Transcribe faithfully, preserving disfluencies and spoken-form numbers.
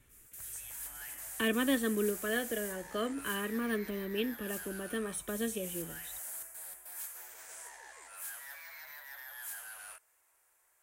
Arma desenvolupada durant el com a arma d'entrenament per a combat amb espases i ogives.